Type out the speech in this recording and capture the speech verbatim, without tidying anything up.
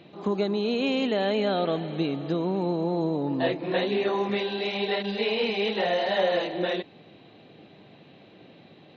جميلة يا رب الدوم أجمل يوم الليلة الليلة أجمل